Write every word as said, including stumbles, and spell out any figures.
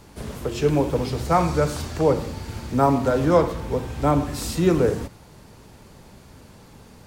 Почему? Потому что сам Господь нам дает вот нам силы